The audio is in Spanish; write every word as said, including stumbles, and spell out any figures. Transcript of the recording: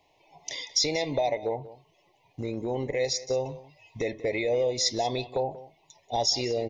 Sin embargo, ningún resto del período islámico ha sido